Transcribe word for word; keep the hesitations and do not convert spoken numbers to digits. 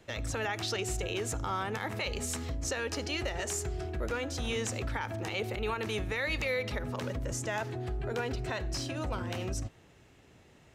so it actually stays on our face. So to do this, we're going to use a craft knife, and you want to be very, very careful with this step. We're going to cut two lines.